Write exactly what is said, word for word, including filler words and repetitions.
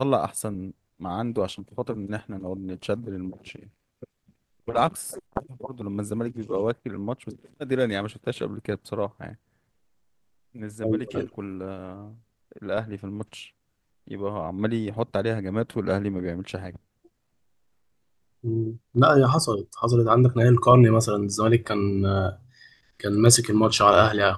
طلع احسن ما عنده عشان خاطر ان احنا نقعد نتشد للماتش يعني. بالعكس، برضه لما الزمالك بيبقى واكل الماتش، بس نادرا يعني، ما شفتهاش قبل كده بصراحه يعني، ان الزمالك ايوه ياكل آه، الاهلي في الماتش، يبقى هو عمال يحط عليه هجمات والاهلي ما بيعملش حاجه. مم. لا، هي حصلت حصلت عندك نهائي القرن مثلا، الزمالك كان كان ماسك الماتش على الاهلي